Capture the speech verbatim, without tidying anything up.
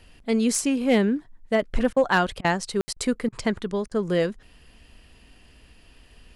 And you see him, that pitiful outcast who is too contemptible to live,